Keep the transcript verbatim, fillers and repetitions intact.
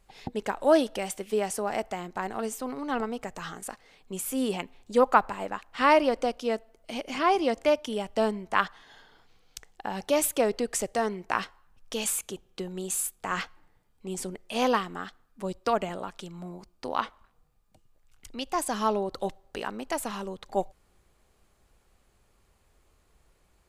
mikä oikeasti vie sua eteenpäin, olisi sun unelma mikä tahansa, niin siihen joka päivä häiriötekijä, häiriötekijätöntä, keskeytyksetöntä keskittymistä, niin sun elämä voi todellakin muuttua. Mitä sä haluat oppia? Mitä sä haluat kokea?